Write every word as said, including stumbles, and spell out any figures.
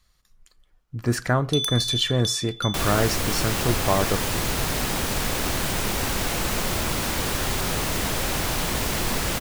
This county constituency comprised the central part of